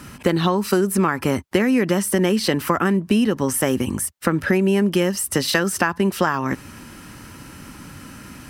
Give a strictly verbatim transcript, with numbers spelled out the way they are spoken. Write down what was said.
Then Whole Foods Market. They're your destination for unbeatable savings, from premium gifts to show-stopping flour.